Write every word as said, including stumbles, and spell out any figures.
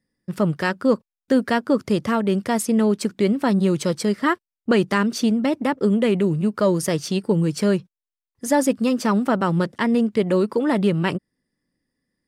sản phẩm cá cược, từ cá cược thể thao đến casino trực tuyến và nhiều trò chơi khác, bảy tám chín bet đáp ứng đầy đủ nhu cầu giải trí của người chơi. Giao dịch nhanh chóng và bảo mật an ninh tuyệt đối cũng là điểm mạnh.